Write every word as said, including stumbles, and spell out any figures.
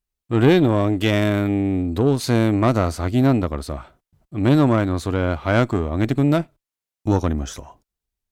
例の案件、どうせまだ先なんだからさ。目の前のそれ早く上げてくんない？わかりました。